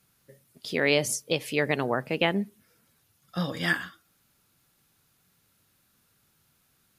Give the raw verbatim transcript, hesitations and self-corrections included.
curious if you're going to work again? Oh, yeah.